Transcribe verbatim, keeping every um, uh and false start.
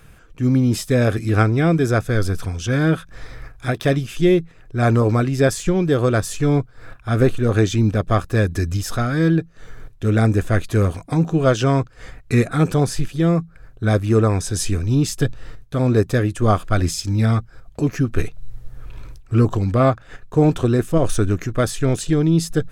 du ministère iranien des Affaires étrangères a qualifié la normalisation des relations avec le régime d'apartheid d'Israël de l'un des facteurs encourageant et intensifiant la violence sioniste dans les territoires palestiniens occupés. Le combat contre les forces d'occupation sionistes